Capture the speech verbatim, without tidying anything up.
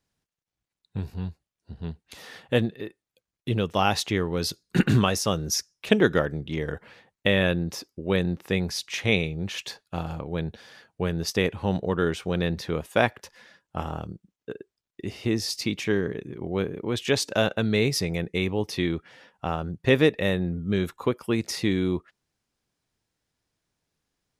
Mhm, mhm. And, eh, you know, last year was my son's kindergarten year, and when things changed, uh, when when the stay-at-home orders went into effect, um, eh, his teacher wa was just, uh, amazing and able to, um, pivot and move quickly to